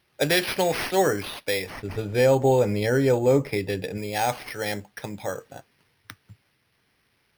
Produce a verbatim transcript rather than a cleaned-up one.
Additional storage space is available in the area located in the aft ramp compartment.